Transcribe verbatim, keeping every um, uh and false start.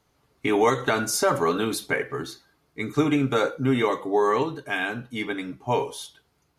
He worked on several newspapers, including the "New York World" and "Evening Post".